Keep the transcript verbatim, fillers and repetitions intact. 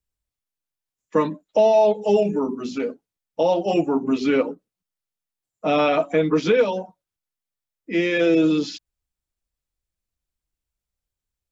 from all over Brazil, all over Brazil. Uh, and Brazil is